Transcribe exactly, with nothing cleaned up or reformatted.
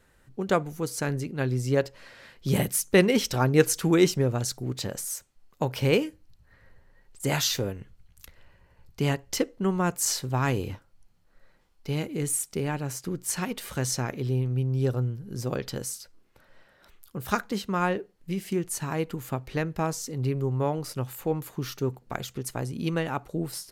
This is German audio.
Unterbewusstsein signalisiert, jetzt bin ich dran, jetzt tue ich mir was Gutes. Okay? Sehr schön. Der Tipp Nummer zwei, der ist der, dass du Zeitfresser eliminieren solltest. Und frag dich mal, wie viel Zeit du verplemperst, indem du morgens noch vorm Frühstück beispielsweise E-Mail abrufst